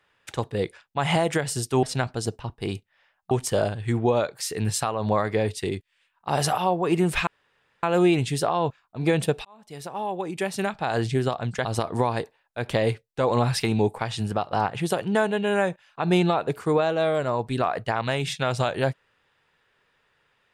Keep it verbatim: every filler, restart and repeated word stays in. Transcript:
topic. My hairdresser's daughter up as a puppy, daughter who works in the salon where I go to. I was like, oh, what are you doing for Halloween? And she was like, oh, I'm going to a party. I was like, oh, what are you dressing up as? And she was like, I'm dressed. I was like, right, okay, don't want to ask any more questions about that. She was like, no, no, no, no. I mean like the Cruella, and I'll be like a Dalmatian. I was like, yeah.